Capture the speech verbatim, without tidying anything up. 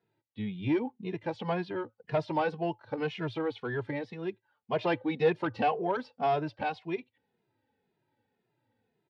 Do you need a customizer, customizable commissioner service for your fantasy league, much like we did for Tout Wars uh, this past week?